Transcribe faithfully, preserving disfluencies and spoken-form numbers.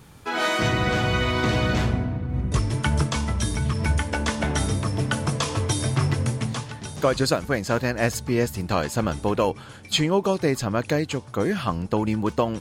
各位早晨，歡迎收聽 S B S 電台新聞報道。全澳各地尋日繼續舉行悼念活動，